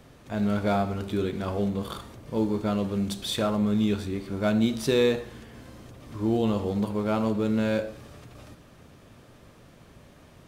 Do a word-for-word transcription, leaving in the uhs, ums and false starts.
En dan gaan we natuurlijk naar honderd. Ook we gaan op een speciale manier zie ik. We gaan niet uh, gewoon naar honderd, we gaan op een uh,